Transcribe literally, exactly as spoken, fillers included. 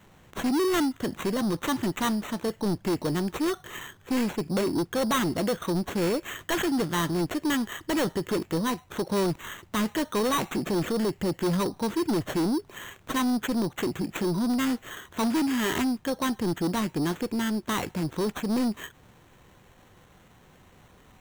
chín mươi lăm, thậm chí là một trăm phần trăm so với cùng kỳ của năm trước. Khi dịch bệnh cơ bản đã được khống chế, các doanh nghiệp và ngành chức năng bắt đầu thực hiện kế hoạch phục hồi, tái cơ cấu lại thị trường du lịch thời kỳ hậu Covid mười chín. Trong chuyên mục Chuyện thị trường hôm nay, phóng viên Hà Anh, cơ quan thường trú Đài Tiếng nói Việt Nam tại thành phố Hồ Chí Minh